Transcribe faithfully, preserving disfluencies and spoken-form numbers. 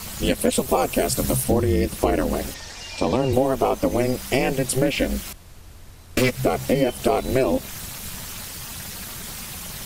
the official podcast of the forty-eighth Fighter Wing. To learn more about the wing and its mission, eight dot A F dot mil